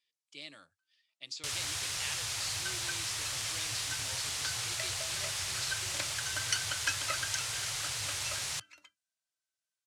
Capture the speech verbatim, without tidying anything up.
dinner. And so again, you can add it to smoothies, different drinks. You can also just take it in a teaspoon.